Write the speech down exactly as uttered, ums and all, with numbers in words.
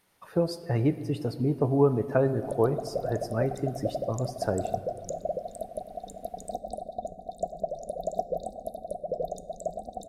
Nach Fürst erhebt sich das meterhohe metallene Kreuz als weithin sichtbares Zeichen.